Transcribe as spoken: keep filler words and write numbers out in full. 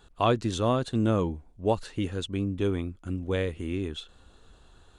I desire to know what he has been doing and where he is.